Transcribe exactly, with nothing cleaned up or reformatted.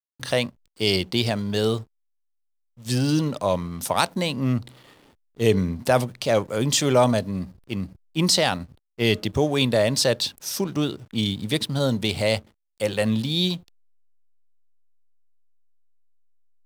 omkring øh, det her med viden om forretningen. Øhm, der kan jeg jo ingen tvivl om, at en, en intern øh, depot, en der er ansat fuldt ud i, i virksomheden, vil have alt andet lige